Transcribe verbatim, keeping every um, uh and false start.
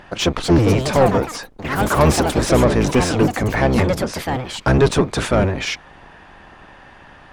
Sir P. Talbot, in concert with some of his dissolute companions, undertook to furnish